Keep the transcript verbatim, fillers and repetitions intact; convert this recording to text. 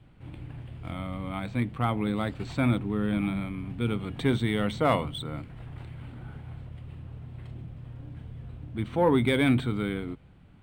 Uh, I think probably like the Senate, we're in a bit of a tizzy ourselves. Uh, before we get into the